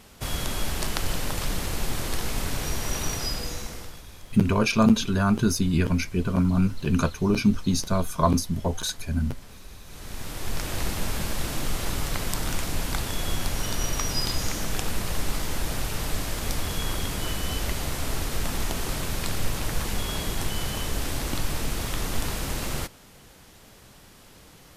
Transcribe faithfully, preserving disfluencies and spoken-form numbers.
In Deutschland lernte sie ihren späteren Mann, den katholischen Priester Franz Brox, kennen.